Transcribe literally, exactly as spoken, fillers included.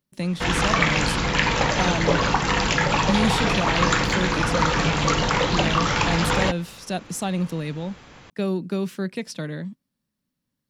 thing she said was, um, you should try for a Kickstarter campaign, you know, instead of st- signing with the label, go go for a Kickstarter.